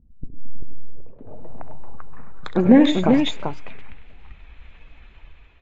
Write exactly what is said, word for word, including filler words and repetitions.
Знаешь сказки?